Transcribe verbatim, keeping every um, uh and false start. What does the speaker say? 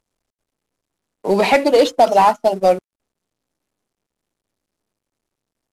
وبحب القشطة بالعسل برضه.